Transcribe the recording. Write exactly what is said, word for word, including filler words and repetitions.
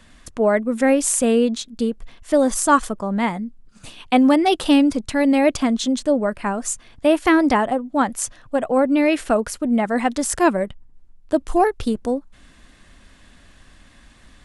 board were very sage, deep, philosophical men. And when they came to turn their attention to the workhouse, they found out at once what ordinary folks would never have discovered. The poor people